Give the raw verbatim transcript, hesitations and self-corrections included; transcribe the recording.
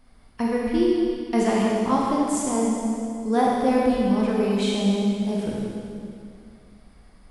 I repeat, as I have often said, let there be moderation in everything.